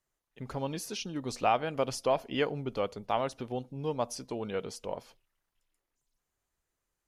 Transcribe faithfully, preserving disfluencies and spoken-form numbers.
Im kommunistischen Jugoslawien war das Dorf eher unbedeutend, damals bewohnten nur Mazedonier das Dorf.